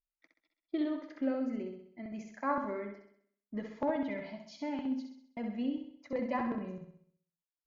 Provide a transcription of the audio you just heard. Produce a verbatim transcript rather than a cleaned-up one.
He looked closely and discovered the forger had changed a V to a W.